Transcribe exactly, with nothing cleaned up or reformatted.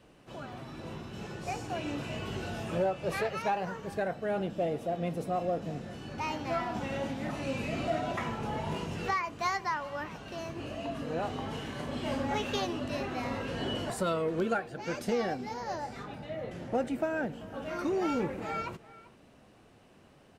Yep, it's, it's got a it's got a frowny face. That means it's not working. I know. But those are working. Yep. We can do that. So we like to pretend. What'd you find? Cool.